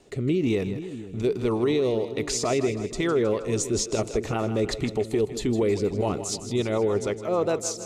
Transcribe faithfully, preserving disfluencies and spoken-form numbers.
comedian, the, the real exciting material is the stuff that kind of makes people feel two ways at once, you know, where it's like, oh, that's